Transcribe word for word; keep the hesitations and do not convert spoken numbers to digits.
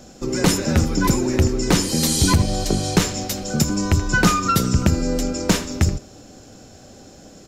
The best to ever do it.